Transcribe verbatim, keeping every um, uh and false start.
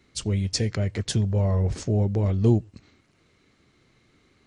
It's where you take like a two bar or four bar loop